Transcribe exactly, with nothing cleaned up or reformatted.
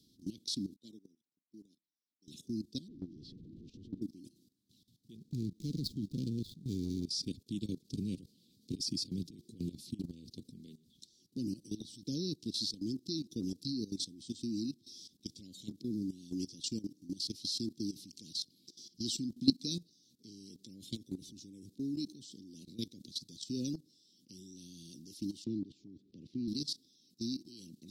máximo cargo de la estructura de la Junta, y ese proceso continúa. Bien, eh, ¿qué resultados eh, se aspira a obtener precisamente con la firma de estos convenios? Bueno, el resultado es precisamente el cometido del servicio civil, que es trabajar por una administración más eficiente y eficaz. Y eso implica eh, trabajar con los funcionarios públicos en la recapacitación, en la definición de sus perfiles y, y a